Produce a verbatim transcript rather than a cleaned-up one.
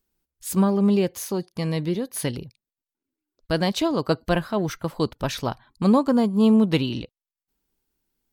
С малым лет сотни наберется ли? Поначалу, как пороховушка в ход пошла, много над ней мудрили.